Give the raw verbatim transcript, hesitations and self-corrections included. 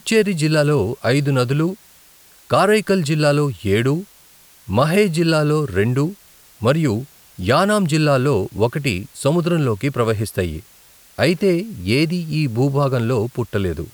పుదుచ్చేరి జిల్లాలో ఐదు నదులు, కారైకల్ జిల్లాలో ఏడు, మహే జిల్లాలో రెండు మరియు యానాం జిల్లాలో ఒకటి సముద్రంలోకి ప్రవహిస్తాయి, అయితే ఏదీ ఈ భూభాగంలో పుట్టలేదు.